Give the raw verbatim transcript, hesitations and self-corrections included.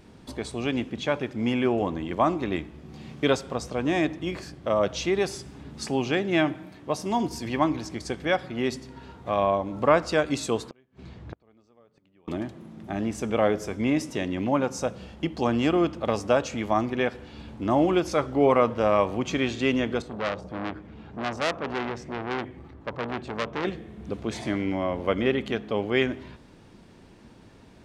Служение печатает миллионы Евангелий и распространяет их через служение. В основном в евангельских церквях есть братья и сестры, которые называются гидеонами. Они собираются вместе, они молятся и планируют раздачу Евангелиев на улицах города, в учреждениях государственных. На Западе, если вы попадете в отель, допустим, в Америке, то вы